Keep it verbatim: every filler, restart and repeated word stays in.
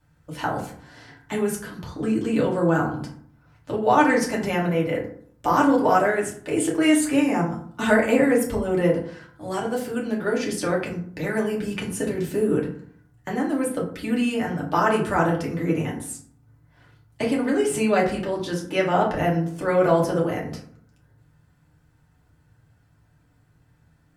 of health. I was completely overwhelmed. The water's contaminated. Bottled water is basically a scam. Our air is polluted. A lot of the food in the grocery store can barely be considered food. And then there was the beauty and the body product ingredients. I can really see why people just give up and throw it all to the wind.